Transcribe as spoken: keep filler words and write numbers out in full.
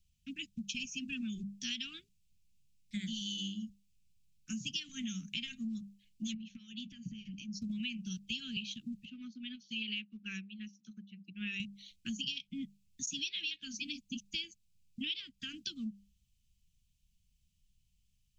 siempre escuché y siempre me gustaron. Mm. Y así que bueno, era como de mis favoritas en, en su momento. Te digo que yo, yo más o menos soy de la época de mil novecientos ochenta y nueve. Así que, si bien había canciones tristes, no era tanto como